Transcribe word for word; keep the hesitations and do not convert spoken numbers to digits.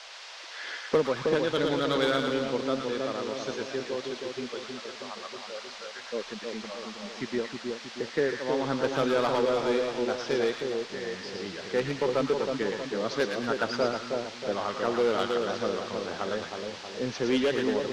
Bueno, pues este año tenemos una novedad muy importante para los setecientos ochenta y cinco municipios, es que vamos a empezar ya las obras de la sede en Sevilla, que es importante porque que va a ser una casa de los alcaldes, de la alcaldesa, de los concejales en Sevilla, que como